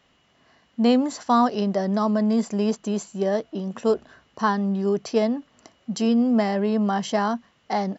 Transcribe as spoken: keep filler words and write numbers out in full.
names found in the nominees' list this year include Phoon Yew Tien Jean Mary Marshall and